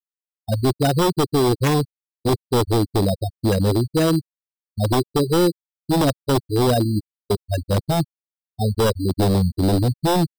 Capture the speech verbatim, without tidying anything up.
déclaré que cohérence espérait que la partie américaine a déféré une approche réaliste et pragmatique envers les domaines légitimes